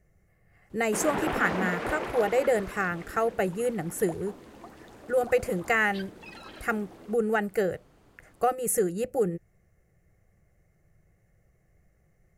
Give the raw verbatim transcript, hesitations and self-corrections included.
ในช่วงที่ผ่านมาครอบครัวได้เดินทางเข้าไปยื่นหนังสือรวมไปถึงการทำบุญวันเกิดก็มีสื่อญี่ปุ่น